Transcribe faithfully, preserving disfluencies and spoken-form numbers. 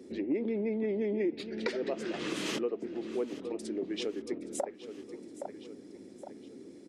Never stop. A lot of people, when it comes to innovation, they think it's like, they think it's like,